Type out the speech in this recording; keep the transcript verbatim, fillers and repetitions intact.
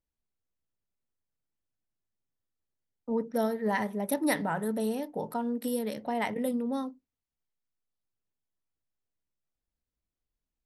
Ôi, rồi là là chấp nhận bỏ đứa bé của con kia để quay lại với Linh đúng không?